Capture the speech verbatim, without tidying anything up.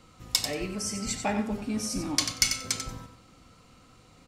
Aí você espalha um pouquinho assim, ó.